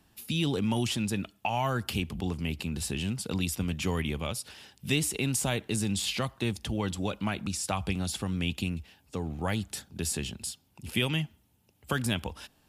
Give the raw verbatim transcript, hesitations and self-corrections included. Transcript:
feel emotions and are capable of making decisions, at least the majority of us, this insight is instructive towards what might be stopping us from making the right decisions. You feel me? For example,